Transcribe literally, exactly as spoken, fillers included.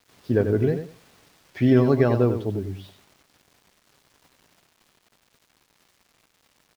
qui l'aveuglait, puis il regarda autour de lui.